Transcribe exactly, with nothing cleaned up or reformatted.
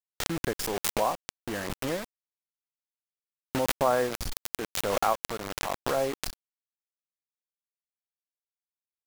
two pixel swap appearing here. Multiplies should show output in the top right.